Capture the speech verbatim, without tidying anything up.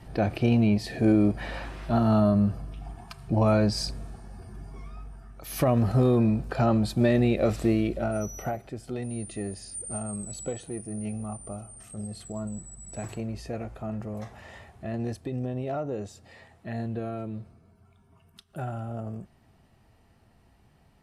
Dakinis, who um, was, from whom comes many of the uh, practice lineages, um, especially the Nyingmapa, from this one Dakini Serakandro, and there's been many others. And um, um,